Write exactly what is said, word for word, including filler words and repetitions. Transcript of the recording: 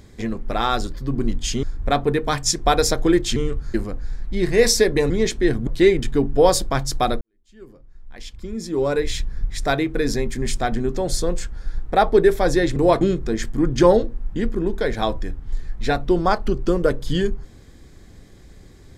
no prazo, tudo bonitinho, para poder participar dessa coletiva. E recebendo minhas perguntas de que eu posso participar da coletiva, às quinze horas estarei presente no estádio Newton Santos para poder fazer as perguntas para o John e para o Lucas Halter. Já estou matutando aqui